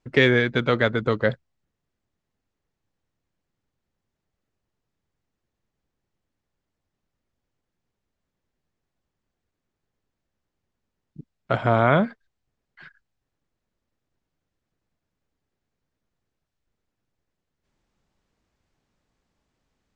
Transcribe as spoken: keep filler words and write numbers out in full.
Que te toca, te toca. Ajá.